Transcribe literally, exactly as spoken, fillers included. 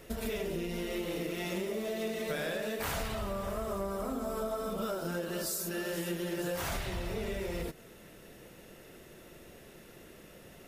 पैगाम